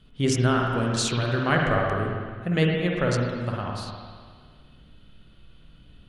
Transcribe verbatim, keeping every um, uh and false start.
He is not going to surrender my property and make me a present of the house.